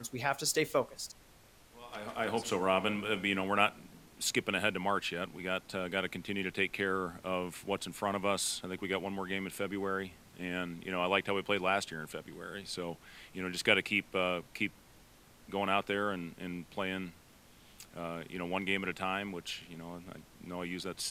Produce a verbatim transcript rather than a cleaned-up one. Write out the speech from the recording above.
We have to stay focused. Well, I, I hope so, Robin. Uh, you know, we're not skipping ahead to March yet. We got uh, got to continue to take care of what's in front of us. I think we got one more game in February, and you know, I liked how we played last year in February. So, you know, just got to keep uh, keep going out there and and playing. Uh, you know, one game at a time, which, you know, I know I use that